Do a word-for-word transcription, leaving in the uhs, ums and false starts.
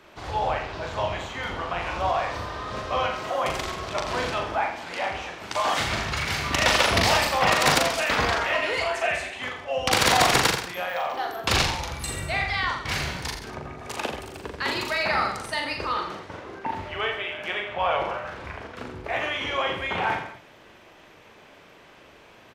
Boy, as long as you remain alive, earn points to bring them back to the action front. And execute all targets of the A O. They're down. I need radar. Send recon. U A V getting flyover. Enemy U A V active.